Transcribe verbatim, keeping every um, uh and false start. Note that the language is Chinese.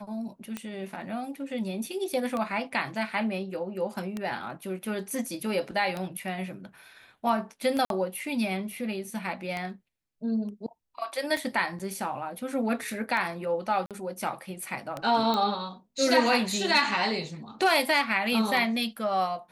就是反正就是年轻一些的时候还敢在海里面游游很远啊，就是就是自己就也不带游泳圈什么的。哇，真的，我去年去了一次海边，嗯，我真的是胆子小了，就是我只敢游到就是我脚可以踩到嗯嗯底，嗯，嗯是就是在海是在我已经海里是吗？对在海里，在嗯那个